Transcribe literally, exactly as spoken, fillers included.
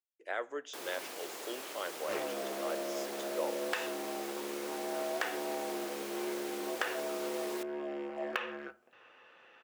The average national full-time wage is ninety-six dollars.